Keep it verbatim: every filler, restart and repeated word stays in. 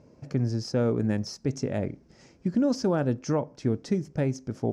seconds or so and then spit it out. You can also add a drop to your toothpaste before